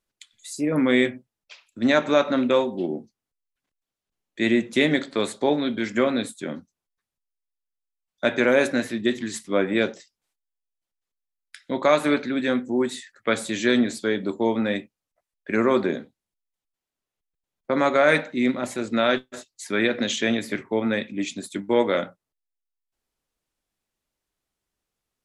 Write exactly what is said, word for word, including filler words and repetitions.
все мы в неоплатном долгу перед теми, кто с полной убежденностью, опираясь на свидетельство вет, указывает людям путь к постижению своей духовной природы, помогает им осознать свои отношения с Верховной Личностью Бога.